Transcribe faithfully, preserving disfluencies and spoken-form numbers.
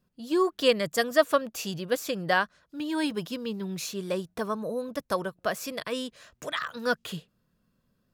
U. ꯀꯦ. ꯅ ꯆꯪꯖꯐꯝ ꯊꯤꯔꯤꯕꯁꯤꯡꯗ ꯃꯤꯑꯣꯏꯕꯒꯤ ꯃꯤꯅꯨꯡꯁꯤ ꯂꯩꯇꯕ ꯃꯑꯣꯡꯗ ꯇꯧꯔꯛꯄ ꯑꯁꯤꯅ ꯑꯩ ꯄꯨꯔꯥ ꯉꯛꯈꯤ ꯫